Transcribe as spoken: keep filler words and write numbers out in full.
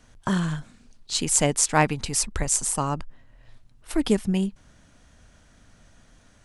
"Ah," she said, striving to suppress a sob. "Forgive me."